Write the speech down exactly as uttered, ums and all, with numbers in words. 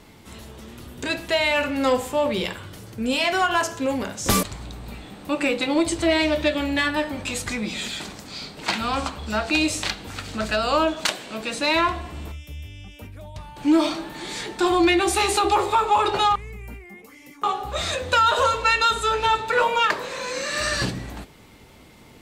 Proternofobia. Miedo a las plumas. Ok, tengo mucha tarea y no tengo nada con qué escribir. No, lápiz, marcador, lo que sea. No, todo menos eso, por favor, no. no todo menos una pluma.